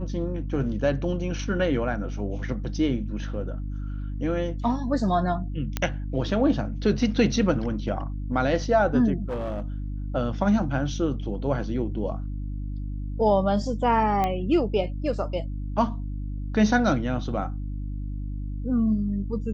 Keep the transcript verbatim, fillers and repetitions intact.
京，就是你在东京市内游览的时候，我是不介意租车的，因为哦，为什么呢？嗯，哎，我先问一下最最最基本的问题啊，马来西亚的这个、嗯、呃方向盘是左舵还是右舵啊？我们是在右边，右手边。啊，跟香港一样是吧？嗯，不知